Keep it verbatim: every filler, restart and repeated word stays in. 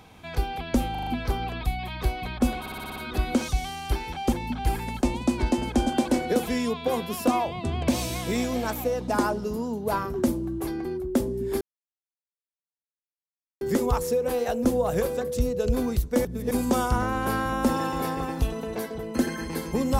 Eu vi o pôr do sol e o nascer da lua. Vi uma sereia nua refletida no espelho do mar. O